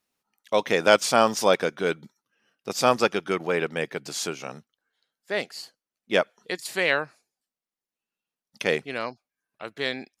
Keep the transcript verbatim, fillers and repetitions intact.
Okay, that sounds like a good that sounds like a good way to make a decision. Thanks. Yep. It's fair. Okay. You know, I've been